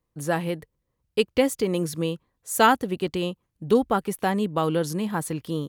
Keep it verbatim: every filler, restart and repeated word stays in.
زاہد ایک test innings میں سات وکٹیں دو پاکستانی باؤلرز نے حاصل کیں ۔